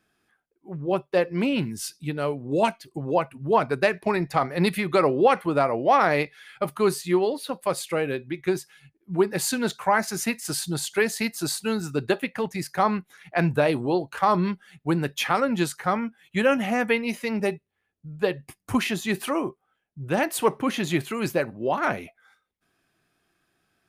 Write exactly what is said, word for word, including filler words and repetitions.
what that means, you know, what, what, what at that point in time. And if you've got a what without a why, of course, you're also frustrated, because when, as soon as crisis hits, as soon as stress hits, as soon as the difficulties come, and they will come, when the challenges come, you don't have anything that, that pushes you through. That's what pushes you through, is that why.